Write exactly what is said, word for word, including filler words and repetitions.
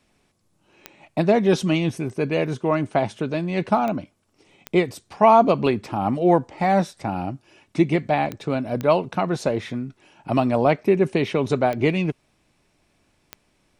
And that just means that the debt is growing faster than the economy. It's probably time, or past time, to get back to an adult conversation among elected officials about getting the